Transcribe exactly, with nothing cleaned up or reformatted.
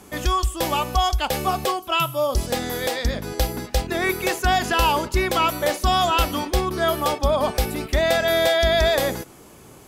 Beijo sua boca, volto pra você. Nem que seja a última pessoa do mundo, eu não vou te querer.